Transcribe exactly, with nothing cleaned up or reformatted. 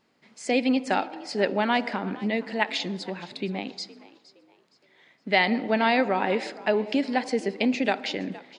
saving it up so that when I come, no collections will have to be made. Then, when I arrive, I will give letters of introduction